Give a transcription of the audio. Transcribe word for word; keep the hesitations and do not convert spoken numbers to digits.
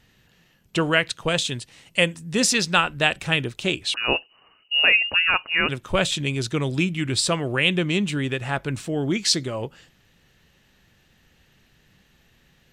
direct questions. And this is not that kind of case. Of questioning is going to lead you to some random injury that happened four weeks ago